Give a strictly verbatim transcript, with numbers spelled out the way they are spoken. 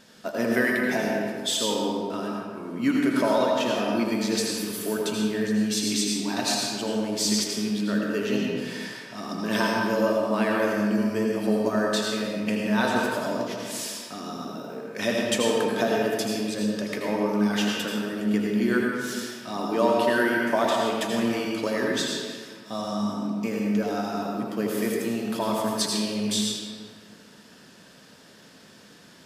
uh, and very competitive. So uh, Utica College, uh, we've existed for fourteen years in the E C A C West. There's only six teams in our division. Um, Manhattanville, Myra, Newman, Hobart, and, and Nazareth College. Uh, head-to-toe competitive teams and that can all run the national tournament any given year. Uh, we all carry approximately twenty-eight players, um, and uh, we play fifteen conference games.